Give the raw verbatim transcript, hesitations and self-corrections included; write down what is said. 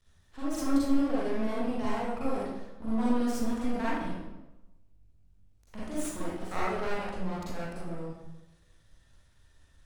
How is one to know whether a man be bad or good when one knows nothing about him? At this point, the father ran up and walked about the room.